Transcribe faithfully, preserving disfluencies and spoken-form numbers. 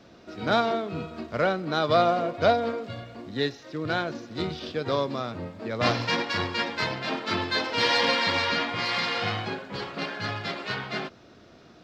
Нам рановато, есть у нас еще дома дела.